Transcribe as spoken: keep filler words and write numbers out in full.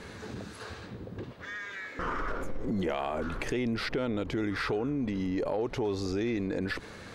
Ja, die Krähen stören natürlich schon. Die Autos sehen entsprechend